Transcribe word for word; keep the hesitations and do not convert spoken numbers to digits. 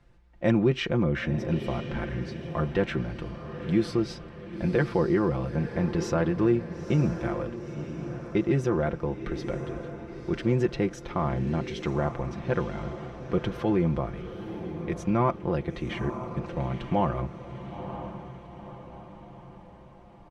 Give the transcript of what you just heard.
and which emotions and thought patterns are detrimental, useless, and therefore irrelevant and decidedly invalid. It is a radical perspective, which means it takes time not just to wrap one's head around, but to fully embody. It's not like a t-shirt you can throw on tomorrow.